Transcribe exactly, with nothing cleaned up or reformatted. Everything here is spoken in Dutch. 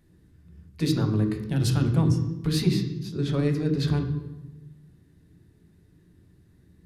Het is namelijk... Ja, de schuine kant. Precies. Zo heten we de schuine...